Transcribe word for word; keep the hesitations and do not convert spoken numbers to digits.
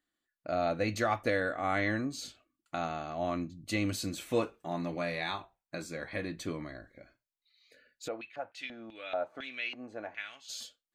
Uh, they drop their irons uh, on Jameson's foot on the way out as they're headed to America. So we cut to uh, three maidens in a house